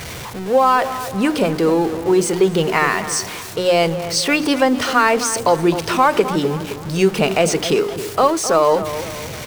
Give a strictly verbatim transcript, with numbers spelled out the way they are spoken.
What you can do with linking ads, and three different types of retargeting you can execute. Also,